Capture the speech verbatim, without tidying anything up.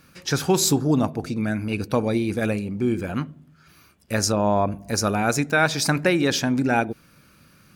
És ez hosszú hónapokig ment még a tavalyi év elején bőven, ez a, ez a lázítás, és nem teljesen világos,